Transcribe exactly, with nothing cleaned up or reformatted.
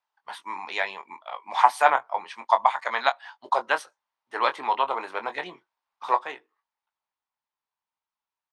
بس م يعني م محسّنة أو مش مقبّحة كمان لأ، مُقدّسة. دلوقتي الموضوع ده بالنسبة لنا جريمة أخلاقية.